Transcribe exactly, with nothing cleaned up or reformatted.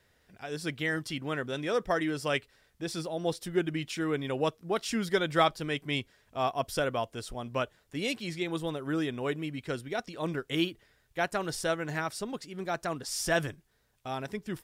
this is a guaranteed winner. But then the other party was like, this is almost too good to be true, and you know what what shoe's going to drop to make me uh, upset about this one. But the Yankees game was one that really annoyed me because we got the under eight, got down to seven and a half. Some books even got down to seven. Uh, and I think through